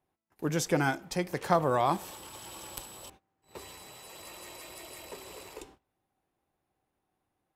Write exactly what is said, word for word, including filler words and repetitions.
we're just going to take the cover off.